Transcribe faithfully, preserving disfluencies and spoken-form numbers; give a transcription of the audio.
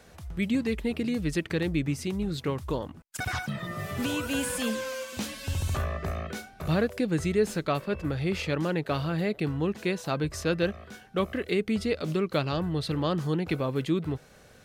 Video देखने के लिए विजिट करें B B C news dot com. B B C. Bharat के वजीर सकाफत महेश शर्मा ने कहा है कि मुल्क के साबिक सदर डॉक्टर ए पी जे अब्दुल कलाम मुसलमान होने के बावजूद